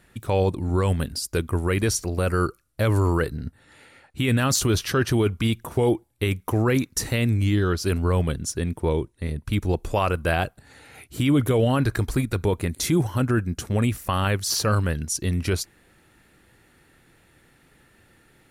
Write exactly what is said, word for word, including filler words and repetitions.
called Romans, the greatest letter ever written. He announced to his church it would be, quote, a great ten years in Romans, end quote, and people applauded that. He would go on to complete the book in two hundred twenty-five sermons in just